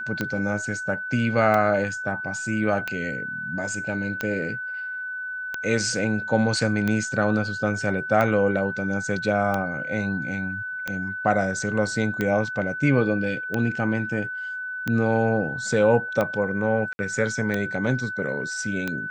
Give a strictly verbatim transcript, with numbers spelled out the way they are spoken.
pues tu eutanasia está activa, está pasiva, que básicamente es en cómo se administra una sustancia letal, o la eutanasia ya en, en, en, para decirlo así, en cuidados paliativos, donde únicamente no se opta por no ofrecerse medicamentos, pero si en